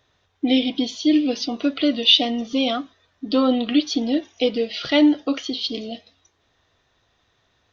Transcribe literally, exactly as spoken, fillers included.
Les ripisylves sont peuplés de chênes zéens, d'aunes glutineux et de frênes oxyphyles.